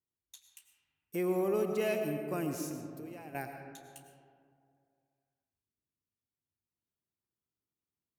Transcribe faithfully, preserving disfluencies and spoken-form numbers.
Ehoro jẹ́ nǹkan ìsìn tó yára.